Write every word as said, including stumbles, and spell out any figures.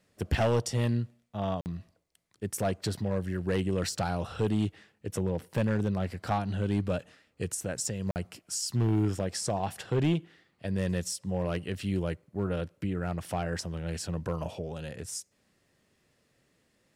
The Peloton, um, it's like just more of your regular style hoodie. It's a little thinner than like a cotton hoodie, but it's that same like smooth, like soft hoodie. And then it's more like if you like were to be around a fire or something, like it's going to burn a hole in it. It's